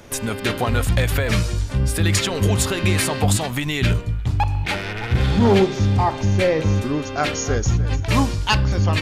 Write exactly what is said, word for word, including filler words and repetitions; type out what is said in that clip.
quatre-vingt-deux point neuf F M. Sélection Roots Reggae cent pour cent vinyle. Roots Access. Roots Access. Roots Access.